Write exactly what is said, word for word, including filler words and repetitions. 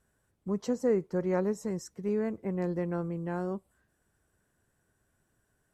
Muchas editoriales se inscriben en el denominado